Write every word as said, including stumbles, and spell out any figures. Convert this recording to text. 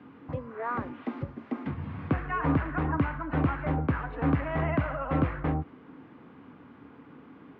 Imran.